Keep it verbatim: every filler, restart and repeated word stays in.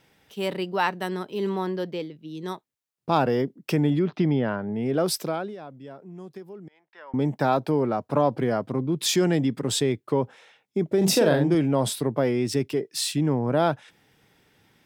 che riguardano il mondo del vino. Pare che negli ultimi anni l'Australia abbia notevolmente aumentato la propria produzione di prosecco, Sì. impensierendo il nostro paese che sinora